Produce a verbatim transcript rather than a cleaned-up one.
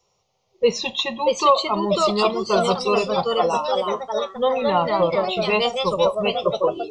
È succeduto, è succeduto a Monsignor Salvatore Baccalà, nominato arcivescovo metropolita.